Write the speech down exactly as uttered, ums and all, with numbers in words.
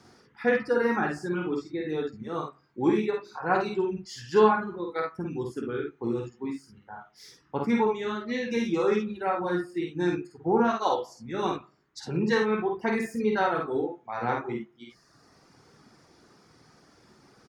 팔 절의 말씀을 보시게 되어지면 오히려 바락이 좀 주저하는 것 같은 모습을 보여주고 있습니다. 어떻게 보면 일개 여인이라고 할 수 있는 드보라가 없으면 전쟁을 못하겠습니다라고 말하고 있기